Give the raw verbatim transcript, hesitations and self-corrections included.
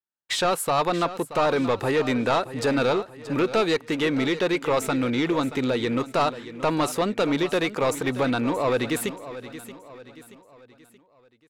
ಕ್ಷ ಸಾವನ್ನಪ್ಪುತ್ತಾರೆಂಬ ಭಯದಿಂದ ಜನರಲ್ ಮೃತ ವ್ಯಕ್ತಿಗೆ ಮಿಲಿಟರಿ ಕ್ರಾಸ್ ಅನ್ನು ನೀಡುವಂತಿಲ್ಲ ಎನ್ನುತ್ತಾ ತಮ್ಮ ಸ್ವಂತ ಮಿಲಿಟರಿ ಕ್ರಾಸ್ ರಿಬ್ಬನ್ ಅನ್ನು ಅವರಿಗೆ ಸಿಕ್